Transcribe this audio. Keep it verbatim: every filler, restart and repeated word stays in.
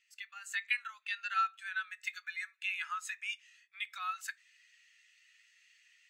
इसके बाद second row के अंदर आप जो है ना मिथिक बेरिलियम के यहाँ से भी निकाल सकते